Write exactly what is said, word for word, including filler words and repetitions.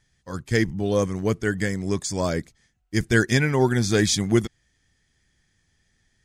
are capable of and what their game looks like if they're in an organization with